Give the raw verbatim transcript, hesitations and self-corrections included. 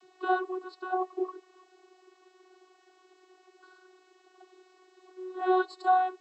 Down with the stop. Now it's time.